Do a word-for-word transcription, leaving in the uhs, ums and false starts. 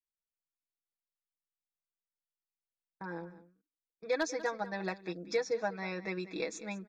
Ah, yo no soy tan fan de Blackpink, yo soy fan de, de B T S, me,